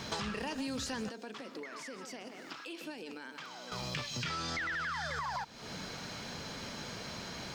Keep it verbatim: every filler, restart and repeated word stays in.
Ràdio Santa Perpètua, cent set F M.